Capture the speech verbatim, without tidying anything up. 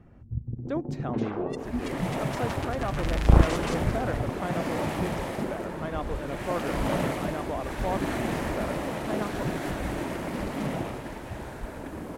Don't tell me what to do. It's like pineapple makes sour get better, but pineapple on pizza is better. Pineapple in a burger is better. Pineapple on a pork is better. Pineapple